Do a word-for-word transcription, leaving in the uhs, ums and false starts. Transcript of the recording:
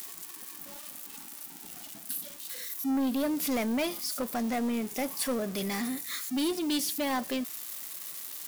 Medium flame में इसको पंद्रह मिनट तक छोड़ देना है। बीच बीच में आप